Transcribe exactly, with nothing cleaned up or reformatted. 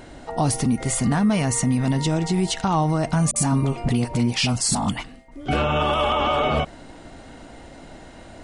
Ostanite sa nama, ja sam Ivana Đorđević, a ovo je ansambl Prijatelji šansone.